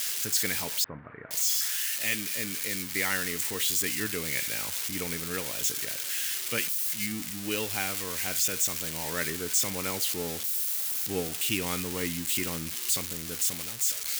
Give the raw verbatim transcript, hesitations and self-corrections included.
that's going to help somebody else. And, and, and the irony, of course, is that you're doing it now. You don't even realize it yet. But you will have or have said something already that someone else will will key on the way you keyed on something that someone else said.